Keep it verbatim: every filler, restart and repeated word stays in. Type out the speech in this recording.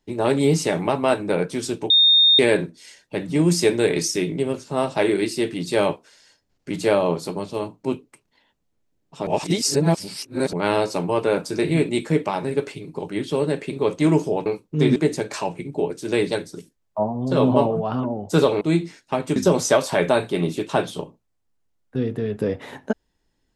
然后你也想慢慢的就是不变很悠闲的也行，因为它还有一些比较比较怎么说不好历史啊那种啊什么的之类，因为你可以把那个苹果，比如说那苹果丢入火的，对，就嗯，变成烤苹果之类这样子，这种哦，慢哇哦，这种对，它就是这种小彩蛋给你去探索。对对对。